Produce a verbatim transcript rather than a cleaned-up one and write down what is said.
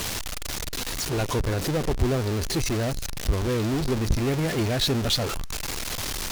La Cooperativa Popular de Electricidad provee luz domiciliaria y gas envasado.